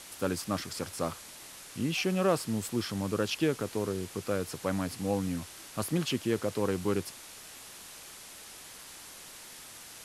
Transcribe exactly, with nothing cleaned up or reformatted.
остались в наших сердцах. И еще не раз мы услышим о дурачке, который пытается поймать молнию, о смельчаке, который борется